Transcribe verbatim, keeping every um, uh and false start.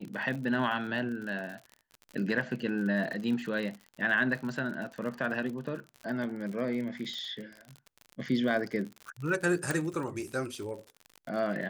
بحب نوعا ما ال- الجرافيك القديم شويه. يعني عندك مثلا اتفرجت على هاري بوتر، انا من رايي مفيش مفيش بعد كده. خلي بالك هاري هاري بوتر ما بيقدمش برضه. اه يعني